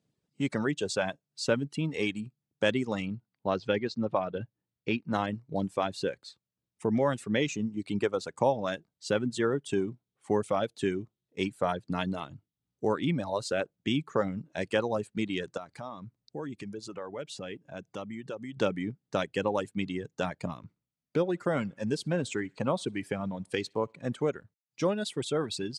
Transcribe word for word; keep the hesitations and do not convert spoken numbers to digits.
You can reach us at seventeen eighty Betty Lane, Las Vegas, Nevada, eight nine one five six. For more information, you can give us a call at seven zero two, four five two, eight five nine nine or email us at b crone at get a life media dot com, or you can visit our website at w w w dot get a life media dot com. Billy Crone and this ministry can also be found on Facebook and Twitter. Join us for services